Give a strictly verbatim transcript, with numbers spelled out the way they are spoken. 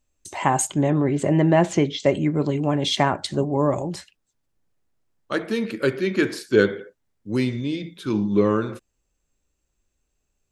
past memories and the message that you really want to shout to the world? I think I think it's that we need to learn